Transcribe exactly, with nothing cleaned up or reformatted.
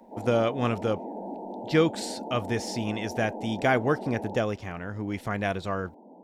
The one of the jokes of this scene is that the guy working at the deli counter, who we find out is our